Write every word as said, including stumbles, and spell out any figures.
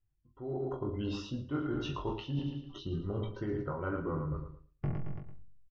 Pau produit ici deux petits croquis qui montés dans l'album.